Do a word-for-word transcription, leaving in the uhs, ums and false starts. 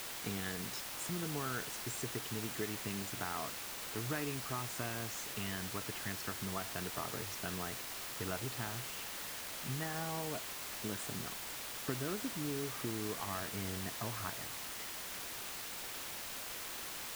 and some of the more specific nitty-gritty things about the writing process and what the transfer from the West End to Broadway has been like. We love you, Tash. Now, listen though. For those of you who are in Ohio,